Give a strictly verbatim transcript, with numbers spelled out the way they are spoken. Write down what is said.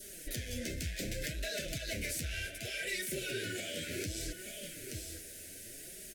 कंडल वाले के साथ पार्टी फुल